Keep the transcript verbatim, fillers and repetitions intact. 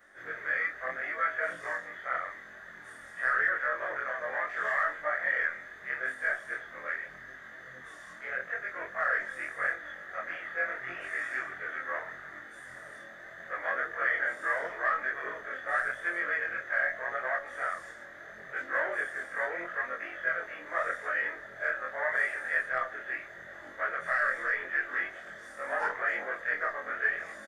been made on the U S S Norton Sound. Carriers are loaded on the launcher arms by hand in this test installation. In a typical firing sequence, a B seventeen is used as a drone. The mother plane and drone rendezvous to start a simulated attack on the Norton Sound. The drone is controlled from the B seventeen mother plane as the formation heads out to sea. When the firing range is reached, the mother plane will take up a position.